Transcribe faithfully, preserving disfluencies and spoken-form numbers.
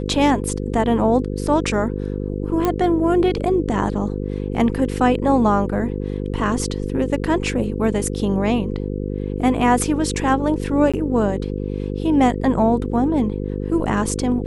chanced that an old soldier who had been wounded in battle and could fight no longer passed through the country where this king reigned. And as he was traveling through a wood, he met an old woman who asked him